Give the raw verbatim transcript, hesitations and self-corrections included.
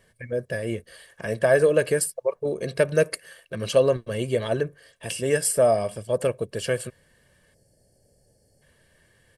ما انت هي يعني انت عايز اقول لك يا اسطى برضه انت ابنك لما ان شاء الله لما هيجي يا معلم هتلاقيه يا اسطى في فتره كنت شايف